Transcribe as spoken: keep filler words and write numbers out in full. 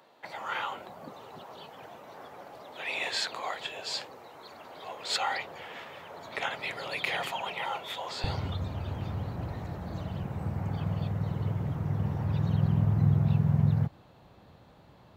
around. But he is gorgeous. Oh, sorry. Gotta be really careful when you're on full zoom.